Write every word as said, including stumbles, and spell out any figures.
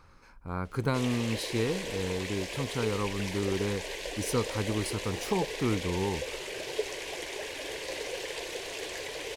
아, 그 당시에 에, 우리 청취자 여러분들의 있어 가지고 있었던 추억들도